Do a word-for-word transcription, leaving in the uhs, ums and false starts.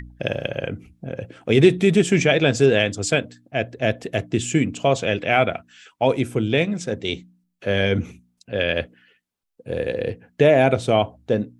Øh, øh, og ja, det, det, det synes jeg et eller andet sted er interessant, at, at, at det syn trods alt er der. Og i forlængelse af det, øh, øh, øh, der er der så den